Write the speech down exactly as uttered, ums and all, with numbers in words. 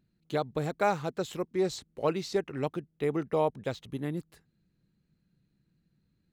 کیٛاہ بہٕ ہٮ۪کا ہتس رۄپٮ۪س پالی سٮ۪ٹ لۄکٕٹۍ ٹیبٕل ٹاپ ڈسٹ بِن أنِتھ؟